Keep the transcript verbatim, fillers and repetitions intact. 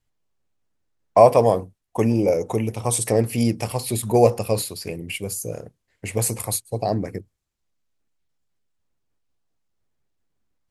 اه طبعا، كل كل تخصص كمان فيه تخصص جوه التخصص، يعني مش بس مش بس تخصصات عامة كده.